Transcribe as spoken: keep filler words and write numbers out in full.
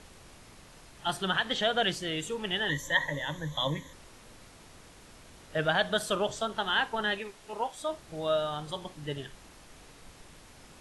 اصل محدش هيقدر يسوق من هنا للساحل يا عم، انت عبيط. يبقى هات بس الرخصه انت معاك وانا هجيب الرخصه وهنظبط الدنيا.